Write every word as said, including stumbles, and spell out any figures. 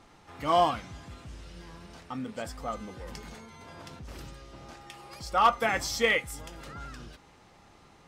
Gone. I'm the best Cloud in the world. Stop that shit!